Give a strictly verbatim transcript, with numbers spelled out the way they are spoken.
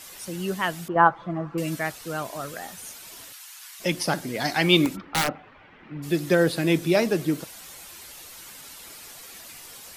So you have the option of doing GraphQL or REST. Exactly. I, I mean, uh, th- there's an A P I that you can